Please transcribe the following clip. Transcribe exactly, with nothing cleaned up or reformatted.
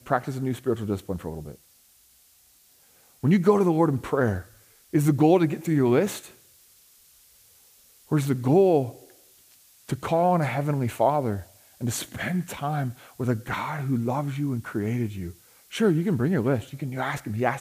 practice a new spiritual discipline for a little bit. When you go to the Lord in prayer, is the goal to get through your list? Or is the goal to call on a heavenly Father and to spend time with a God who loves you and created you? Sure, you can bring your list. You can ask him. He asks